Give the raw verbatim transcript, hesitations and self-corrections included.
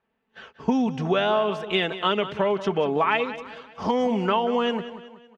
who dwells in unapproachable light, whom no one